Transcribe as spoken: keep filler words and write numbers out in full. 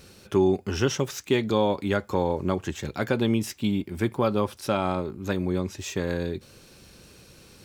Rzeszowskiego jako nauczyciel akademicki, wykładowca zajmujący się